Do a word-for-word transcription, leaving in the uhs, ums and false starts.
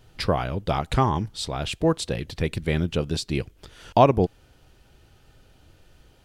trial.com slash sportsday to take advantage of this deal. Audible.